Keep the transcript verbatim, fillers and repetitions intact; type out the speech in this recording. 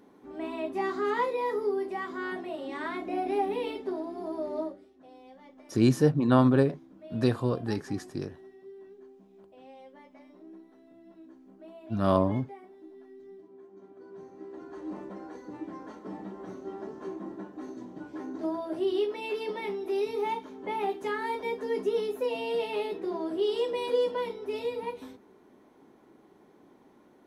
मैं जहाँ रहूँ, जहाँ me याद रहे tú. Si dices mi nombre, dejo de existir. No. तू ही मेरी मंजिल है, पहचान तुझी से. तू ही मेरी मंजिल है.